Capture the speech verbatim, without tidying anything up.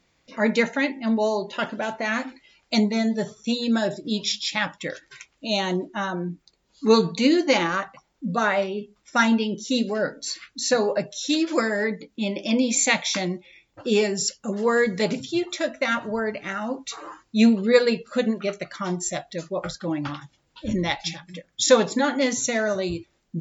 are different, and we'll talk about that. And then the theme of each chapter. And um, we'll do that by finding keywords. So a keyword in any section is a word that if you took that word out, you really couldn't get the concept of what was going on in that chapter. So it's not necessarily